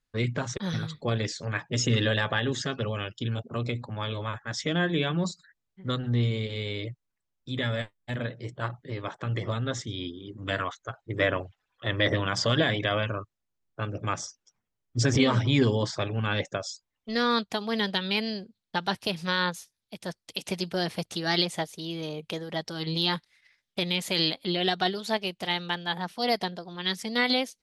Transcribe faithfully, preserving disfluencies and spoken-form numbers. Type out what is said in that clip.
de estas en las Ajá. cuales una especie de Lollapalooza, pero bueno, el Quilmes Rock es como algo más nacional, digamos, donde ir a ver estas eh, bastantes bandas y ver, basta- y ver en vez de una sola, ir a ver bastantes más. No sé si has Sí. ido vos a alguna de estas. No, tan bueno, también capaz que es más estos, este tipo de festivales así de que dura todo el día. Tenés el Lollapalooza que traen bandas de afuera, tanto como nacionales.